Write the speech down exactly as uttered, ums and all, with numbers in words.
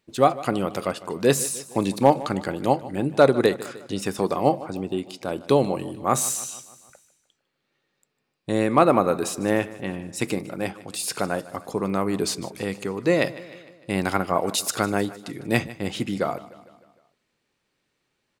こんにちは、蟹和貴彦です。本日もカニカニのメンタルブレイク人生相談を始めていきたいと思います。えー、まだまだですね、えー、世間がね落ち着かないコロナウイルスの影響で、えー、なかなか落ち着かないっていうね日々が